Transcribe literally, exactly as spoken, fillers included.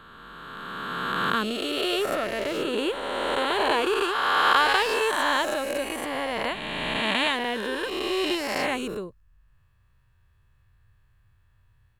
আমি এই ছড়াটা দিয়ে বাড়ি আবার সেই ঝাঁ চকচকে চেহারাটা ফিরিয়ে আনার জন্য খুবই উৎসাহিত।